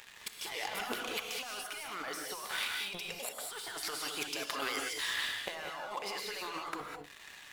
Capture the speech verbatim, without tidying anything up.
när jag även förvirrar och skrämmer så är det också känslor som kittlar på något vis. Och så länge man